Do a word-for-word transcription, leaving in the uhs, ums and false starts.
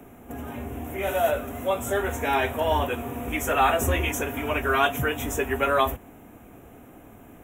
We had a one service guy called, and he said, honestly, he said, if you want a garage fridge, he said, you're better off